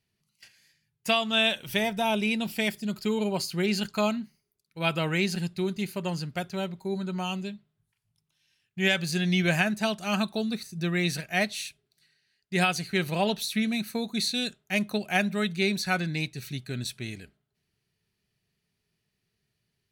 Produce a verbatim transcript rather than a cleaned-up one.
Dan uh, vijf dagen geleden op vijftien oktober was het RazerCon, waar dat Razer getoond heeft wat dan zijn petto hebben komende maanden. Nu hebben ze een nieuwe handheld aangekondigd, de Razer Edge. Die gaat zich weer vooral op streaming focussen. Enkel Android games gaan natively kunnen spelen.